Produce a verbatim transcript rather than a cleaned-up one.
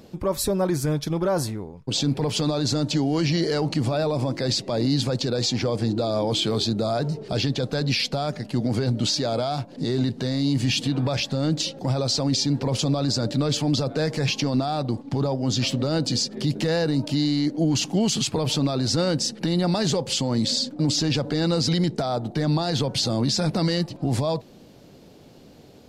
profissionalizante no Brasil. O ensino profissionalizante hoje é o que vai alavancar esse país, vai tirar esses jovens da ociosidade. A gente até destaca que o governo do Ceará, ele tem investido bastante com relação ao ensino profissionalizante. Nós fomos até questionados por alguns estudantes que querem que os cursos profissionalizantes tenham mais opções, não seja apenas limitado, tenha mais opção. E certamente o Walter